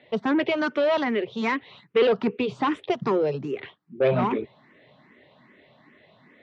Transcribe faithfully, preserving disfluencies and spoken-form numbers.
Estás metiendo toda la energía de lo que pisaste todo el día, Bueno, ¿no? yo